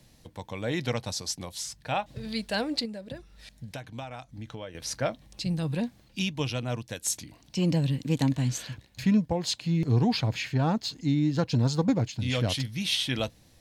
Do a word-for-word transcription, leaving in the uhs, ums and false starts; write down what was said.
Po kolei Dorota Sosnowska. Witam, dzień dobry. Dagmara Mikołajewska. Dzień dobry. I Bożena Rutecki. Dzień dobry, witam Państwa. Film polski rusza w świat i zaczyna zdobywać ten I świat. I oczywiście